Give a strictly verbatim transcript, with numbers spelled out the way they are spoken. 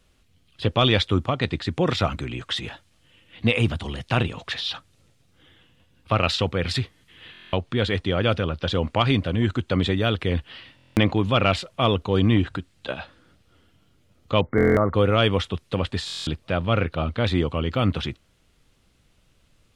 Se paljastui paketiksi porsaankyljyksiä. Ne eivät olleet tarjouksessa. Varas sopersi. Kauppias ehti ajatella, että se on pahinta nyyhkyttämisen jälkeen, ennen kuin varas alkoi nyyhkyttää. Kauppias alkoi raivostuttavasti selittää varkaan käsi, joka oli kantosi.